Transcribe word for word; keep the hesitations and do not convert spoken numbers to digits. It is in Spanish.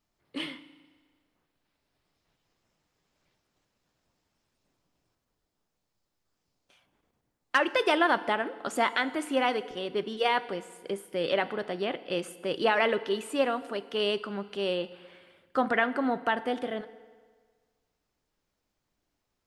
Ahorita ya lo adaptaron, o sea, antes sí era de que de día, pues, este, era puro taller, este, y ahora lo que hicieron fue que como que compraron como parte del terreno